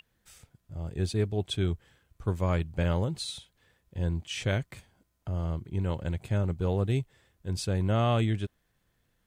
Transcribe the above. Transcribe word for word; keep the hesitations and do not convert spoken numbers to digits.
uh, is able to provide balance and check, um, you know, and accountability, and say, no, you're just